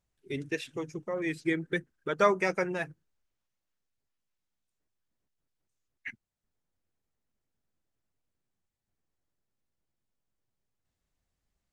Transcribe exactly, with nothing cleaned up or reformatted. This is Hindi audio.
इंटरेस्ट हो चुका हूँ इस गेम पे। बताओ क्या करना है।